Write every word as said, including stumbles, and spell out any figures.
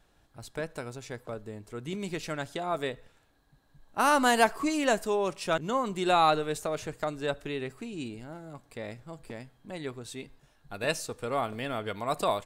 Aspetta, cosa c'è qua dentro? Dimmi che c'è una chiave. Ah, ma era qui la torcia, non di là dove stavo cercando di aprire. Qui. Ah, ok, ok, meglio così. Adesso però almeno abbiamo la torcia.